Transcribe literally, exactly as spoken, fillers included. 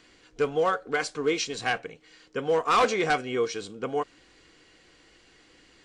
the more respiration is happening. The more algae you have in the oceans, the more